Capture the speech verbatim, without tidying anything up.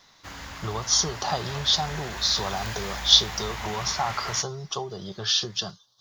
罗茨泰因山麓索兰德是德国萨克森州的一个市镇。